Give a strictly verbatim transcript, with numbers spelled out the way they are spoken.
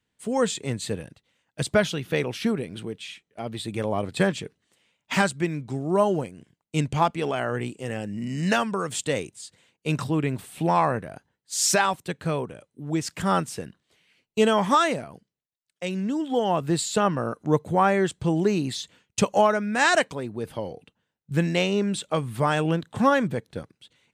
force incident, especially fatal shootings, which obviously get a lot of attention, has been growing in popularity in a number of states, including Florida, South Dakota, Wisconsin. In Ohio, a new law this summer requires police to automatically withhold the names of violent crime victims